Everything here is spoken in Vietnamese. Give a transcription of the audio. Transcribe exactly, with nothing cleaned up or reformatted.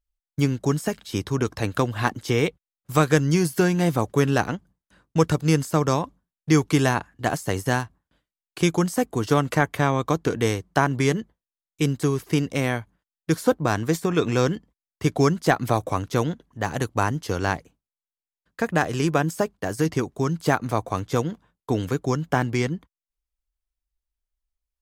Nhưng cuốn sách chỉ thu được thành công hạn chế và gần như rơi ngay vào quên lãng. Một thập niên sau đó, điều kỳ lạ đã xảy ra. Khi cuốn sách của John Krakauer có tựa đề Tan biến, Into Thin Air, được xuất bản với số lượng lớn, thì cuốn Chạm vào khoảng trống đã được bán trở lại. Các đại lý bán sách đã giới thiệu cuốn Chạm vào khoảng trống cùng với cuốn Tan biến.